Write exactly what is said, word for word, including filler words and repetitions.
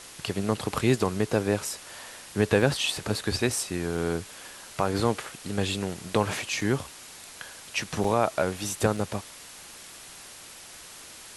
qu'il y avait une entreprise dans le métaverse. Le métaverse, tu sais pas ce que c'est, c'est euh, par exemple, imaginons dans le futur, tu pourras euh, visiter un appart.